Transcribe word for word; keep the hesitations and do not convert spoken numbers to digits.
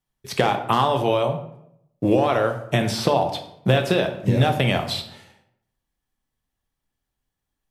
It's got olive oil, water, and salt. That's it. Yeah. Nothing else.